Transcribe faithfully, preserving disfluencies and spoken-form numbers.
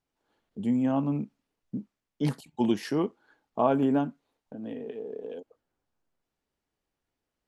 Dünyanın ilk buluşu hâliyle, hani, eee